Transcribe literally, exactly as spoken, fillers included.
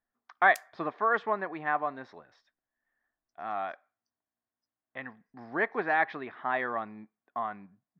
All right, so the first one that we have on this list, uh, and Rick was actually higher on on